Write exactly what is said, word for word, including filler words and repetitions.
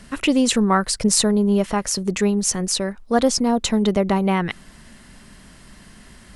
After these remarks concerning the effects of the dream sensor, let us now turn to their dynamics.